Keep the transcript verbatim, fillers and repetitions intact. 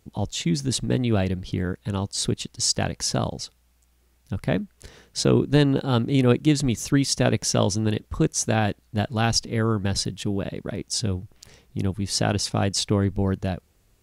I'll choose this menu item here and I'll switch it to static cells. Okay, so then um, you know, it gives me three static cells, and then it puts that that last error message away, right? So you know, we've satisfied storyboard that